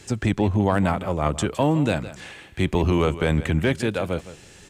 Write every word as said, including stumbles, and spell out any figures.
of people who are not allowed to own them, people who have been convicted of a